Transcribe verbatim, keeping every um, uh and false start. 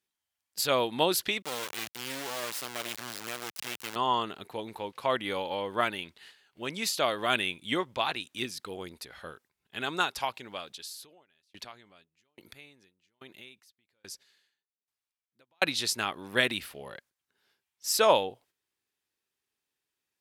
So most people, if you are somebody who's never taken on a quote unquote cardio or running, when you start running, your body is going to hurt. And I'm not talking about just soreness. You're talking about joint pains and joint aches because the body's just not ready for it. So